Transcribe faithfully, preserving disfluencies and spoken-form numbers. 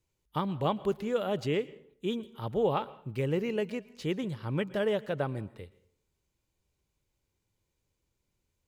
ᱟᱢ ᱵᱟᱢ ᱯᱟᱹᱛᱭᱟᱹᱜᱼᱟ ᱡᱮ ᱤᱧ ᱟᱵᱚᱣᱟᱜ ᱜᱮᱞᱟᱨᱤ ᱞᱟᱹᱜᱤᱫ ᱪᱮᱫ ᱤᱧ ᱦᱟᱢᱮᱴ ᱫᱟᱲᱮ ᱟᱠᱟᱫᱟ ᱢᱮᱱᱛᱮ !